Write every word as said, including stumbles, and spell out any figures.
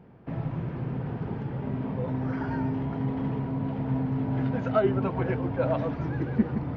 It's over the wheel, guys.